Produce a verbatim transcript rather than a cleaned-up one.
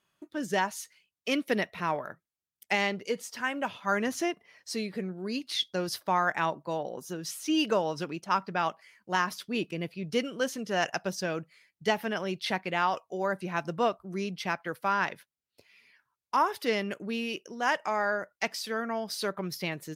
possess infinite power. And it's time to harness it so you can reach those far out goals, those C goals that we talked about last week. And if you didn't listen to that episode, definitely check it out. Or if you have the book, read chapter five. Often we let our external circumstances